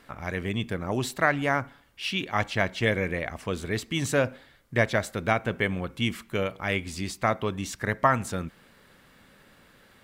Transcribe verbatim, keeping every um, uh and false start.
A revenit în Australia și acea cerere a fost respinsă, de această dată pe motiv că a existat o discrepanță